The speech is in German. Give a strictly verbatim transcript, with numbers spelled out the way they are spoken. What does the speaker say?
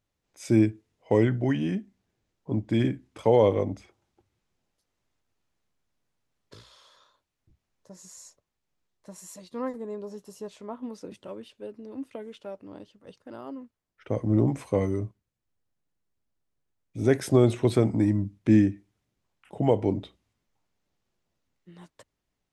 C. Heulboje und D. Trauerrand. Das ist, das ist echt unangenehm, dass ich das jetzt schon machen muss. Aber ich glaube, ich werde eine Umfrage starten, weil ich habe echt keine Ahnung. Starten wir eine Umfrage. sechsundneunzig Prozent nehmen B. Kummerbund. Na